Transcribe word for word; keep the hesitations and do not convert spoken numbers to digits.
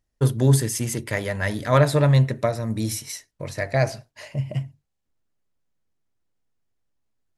Los buses sí se callan ahí. Ahora solamente pasan bicis, por si acaso.